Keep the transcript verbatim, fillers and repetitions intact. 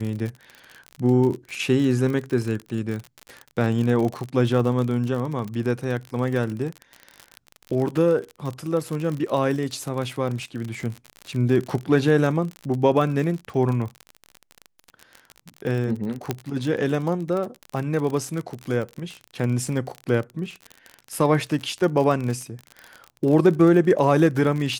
miydi? Bu şeyi izlemek de zevkliydi. Ben yine o kuklacı adama döneceğim ama bir detay aklıma geldi. Orada hatırlarsan hocam bir aile içi savaş varmış gibi düşün. Şimdi kuklacı eleman bu babaannenin torunu. Hı Ee, hı. Kuklacı eleman da anne babasını kukla yapmış. Kendisine kukla yapmış. Savaştaki işte babaannesi. Orada böyle bir aile dramı işleniyor.